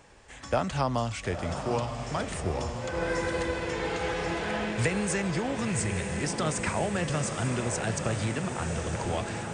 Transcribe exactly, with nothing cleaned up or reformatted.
Bernd Hammer stellt den Chor mal vor. Wenn Senioren singen, ist das kaum etwas anderes als bei jedem anderen Chor.